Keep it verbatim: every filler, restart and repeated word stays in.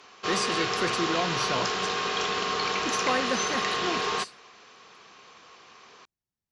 This is a pretty long shot, but why the heck not?